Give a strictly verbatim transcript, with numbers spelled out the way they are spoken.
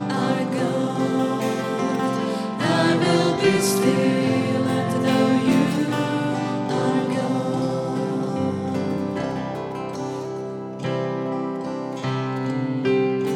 I go, I will be still and know you are gone.